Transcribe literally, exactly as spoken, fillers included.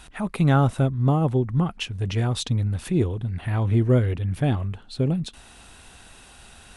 how King Arthur marvelled much of the jousting in the field, and how he rode and found Sir Launcelot.